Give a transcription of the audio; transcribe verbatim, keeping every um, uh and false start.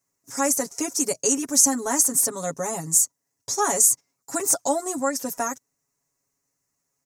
priced at fifty to eighty percent less than similar brands. Plus, Quince only works with factories